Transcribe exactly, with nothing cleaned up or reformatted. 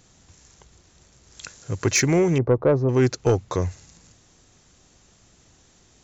почему не показывает окко